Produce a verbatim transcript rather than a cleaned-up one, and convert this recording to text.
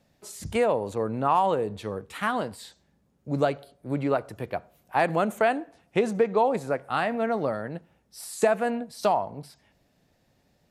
skills or knowledge or talents would, like, would you like to pick up? I had one friend, his big goal is he's like, I'm going to learn seven songs